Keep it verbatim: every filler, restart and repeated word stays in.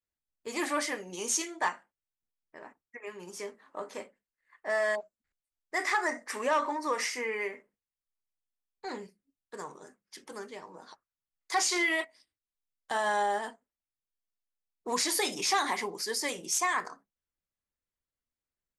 也就是说是明星吧，对吧？知名明星。OK，呃，那他的主要工作是，嗯，不能问，就不能这样问哈。他是呃五十岁以上还是五十岁以下呢？